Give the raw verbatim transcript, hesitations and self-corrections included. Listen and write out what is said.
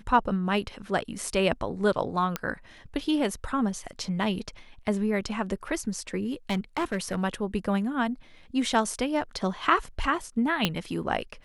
Papa might have let you stay up a little longer, but he has promised that tonight, as we are to have the Christmas tree and ever so much will be going on, you shall stay up till half past nine if you like.